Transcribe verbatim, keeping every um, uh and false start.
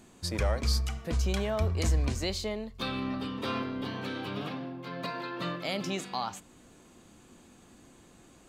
Seed Arts. Patino is a musician, and he's awesome.